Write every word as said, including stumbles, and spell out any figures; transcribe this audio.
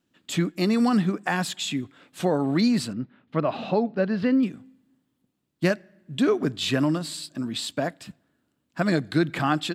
to anyone who asks you for a reason for the hope that is in you. Yet do it with gentleness and respect, having a good conscience,